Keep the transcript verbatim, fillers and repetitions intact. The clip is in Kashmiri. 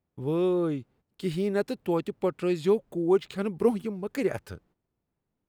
وٲے، کہینۍ نہٕ تہٕ توتہِ پٔٹھرٲوۍ زیٚو کوج کھٮ۪نہٕ برٛونٛہہ یِم مٔکٕرۍ اتھٕ